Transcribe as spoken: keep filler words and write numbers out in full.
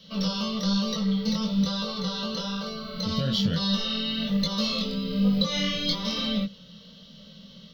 The third string.